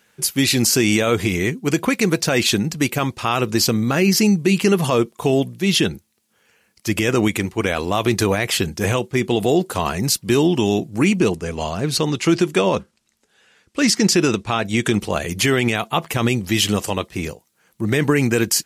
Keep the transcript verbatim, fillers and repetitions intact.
It's Vision C E O here with a quick invitation to become part of this amazing beacon of hope called Vision. Together we can put our love into action to help people of all kinds build or rebuild their lives on the truth of God. Please consider the part you can play during our upcoming Vision-a-thon appeal, remembering that it's